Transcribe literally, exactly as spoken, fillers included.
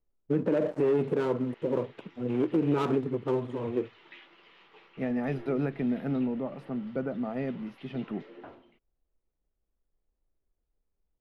وانت لعبت ايه كده من صغرك؟ يعني ايه اللعب اللي انت كنت بتلعبها في صغرك؟ يعني عايز اقول لك ان انا الموضوع اصلا بدأ معايا بلاي ستيشن اتنين.